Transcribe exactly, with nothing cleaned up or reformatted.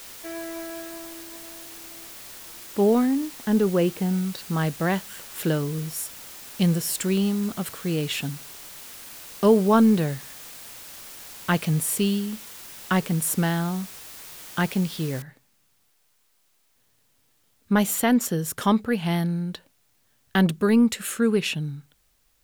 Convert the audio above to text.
Born and awakened, my breath flows in the stream of creation. Oh wonder! I can see, I can smell, I can hear. My senses comprehend and bring to fruition